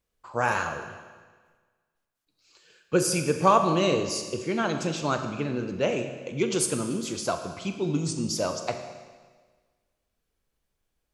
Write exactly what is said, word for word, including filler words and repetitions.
proud. But see, the problem is, if you're not intentional at the beginning of the day, you're just going to lose yourself. And people lose themselves at